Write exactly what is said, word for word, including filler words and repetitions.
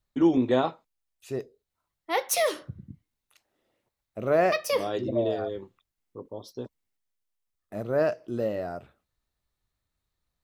Lunga? Sì. Acciù. Re. Acciù. Vai, dimmi le proposte. Re Lear.